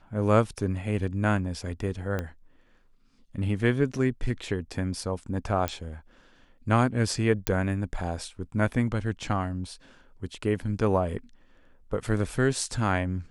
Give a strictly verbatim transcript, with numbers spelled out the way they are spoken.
I loved and hated none as I did her. And he vividly pictured to himself Natasha, not as he had done in the past with nothing but her charms, which gave him delight, but for the first time